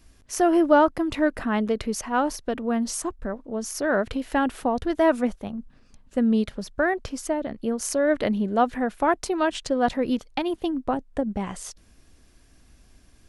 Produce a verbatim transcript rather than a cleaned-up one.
So he welcomed her kindly to his house, but when supper was served, he found fault with everything. The meat was burnt, he said, and ill-served, and he loved her far too much to let her eat anything but the best.